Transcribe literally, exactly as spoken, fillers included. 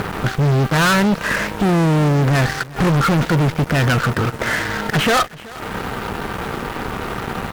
els militants i les promocions turístiques del futur. Això